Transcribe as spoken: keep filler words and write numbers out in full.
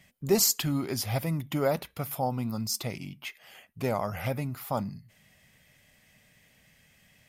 This too is having duet performing on stage. They are having fun.